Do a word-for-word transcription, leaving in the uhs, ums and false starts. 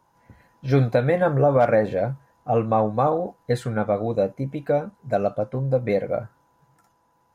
Juntament amb la barreja, el mau-mau és una beguda típica de la Patum de Berga.